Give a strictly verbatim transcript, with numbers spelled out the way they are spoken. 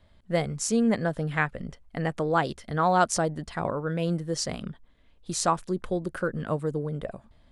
Then, seeing that nothing happened, and that the light and all outside the tower remained the same, he softly pulled the curtain over the window.